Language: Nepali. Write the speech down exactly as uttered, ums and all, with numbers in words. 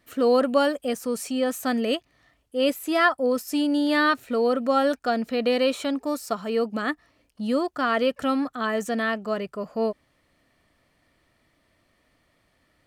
फ्लोरबल एसोसिएसनले एसिया ओसिनिया फ्लोरबल कन्फेडरेसनको सहयोगमा यो कार्यक्रम आयोजना गरेको हो।